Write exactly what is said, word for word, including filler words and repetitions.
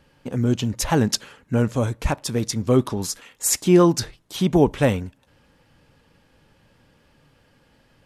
emerging talent known for her captivating vocals, skilled keyboard playing,